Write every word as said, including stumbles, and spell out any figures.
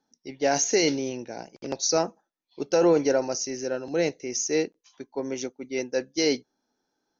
Ibya Seninga Innocent utarongera amasezerano muri Etincelles bikomeje kugenda byegera